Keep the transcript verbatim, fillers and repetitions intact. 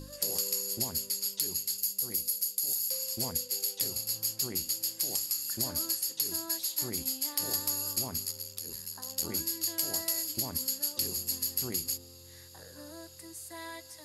four. One, two, three, four. One, two, three, four. One, two, three, four. One, two, three, four. One, two, three.